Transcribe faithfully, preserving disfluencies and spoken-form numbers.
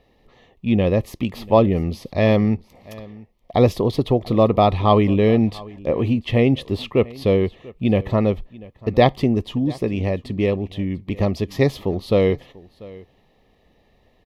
you know, that speaks volumes. Um, Alistair also talked a lot about how he learned, uh, he changed the script, so, you know, kind of adapting the tools that he had to be able to become successful. So